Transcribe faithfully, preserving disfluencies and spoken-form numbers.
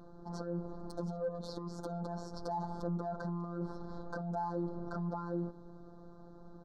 Stardust, death, and broken move. Combine, combine.